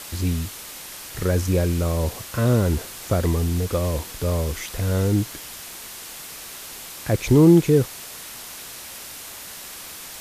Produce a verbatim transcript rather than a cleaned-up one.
زی رضی الله عنه فرمان نگاه داشتند، اکنون که